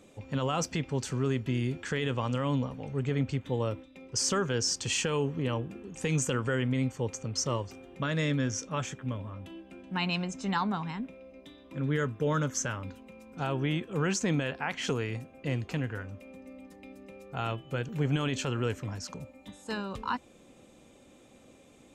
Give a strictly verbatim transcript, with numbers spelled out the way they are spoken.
and allows people to really be creative on their own level. We're giving people a, a service to show, you know, things that are very meaningful to themselves. My name is Ashik Mohan. My name is Janelle Mohan. And we are Born of Sound. Uh, we originally met actually in kindergarten, uh, but we've known each other really from high school. So